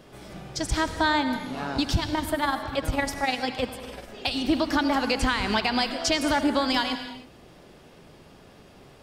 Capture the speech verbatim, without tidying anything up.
Just have fun. Yeah. You can't mess it up. It's Hairspray. Like, it's, people come to have a good time. Like, I'm like, chances are people in the audience